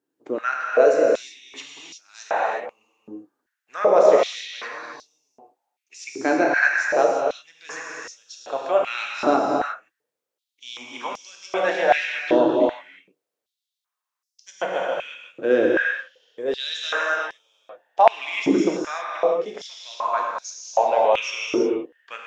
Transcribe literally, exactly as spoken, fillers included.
Campeonato Brasileiro. Não é o Masterchef, esse cada estado representa o campeonato. Ah. E, e vamos para Minas Gerais. É. Minas Gerais está Paulista, São Paulo. O que que São Paulo faz? São Paulo negócio.